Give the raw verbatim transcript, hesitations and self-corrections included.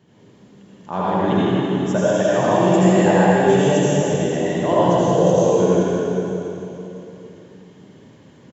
Our community, such technologies and applications, and knowledge also good.